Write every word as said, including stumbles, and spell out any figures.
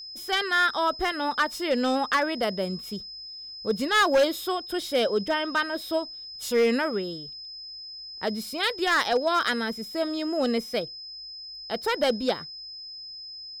Sena openo achiri no arida danti. Ojina we so to she odwan ba no so chiri no re. Adusua dia ewo anansesem yi mu ne se. Eto da bia